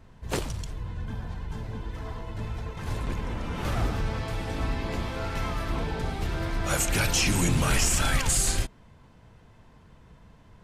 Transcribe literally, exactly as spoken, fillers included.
I've got you in my sights.